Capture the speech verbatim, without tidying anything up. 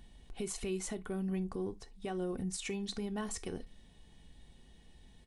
His face had grown wrinkled, yellow, and strangely emasculate.